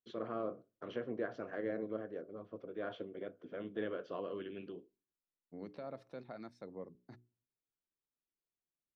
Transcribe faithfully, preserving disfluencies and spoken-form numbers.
بصراحة أنا شايف إن دي أحسن حاجة يعني الواحد يعملها الفترة دي، عشان بجد فاهم الدنيا بقت صعبة أوي اليومين دول. وتعرف تلحق نفسك برضه.